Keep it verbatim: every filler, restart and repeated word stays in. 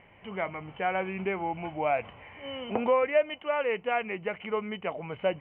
tugamba mukyala binde b'omu bw'ati ng'oli emitwalo etaano ejja kilomita ku musajja